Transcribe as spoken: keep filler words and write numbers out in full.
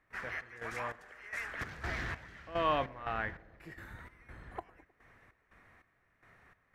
Secondary dog. Oh my god.